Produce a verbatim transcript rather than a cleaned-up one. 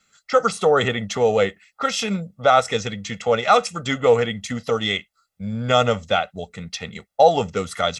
Trevor Story hitting two oh eight, Christian Vasquez hitting two twenty, Alex Verdugo hitting two thirty-eight. None of that will continue. All of those guys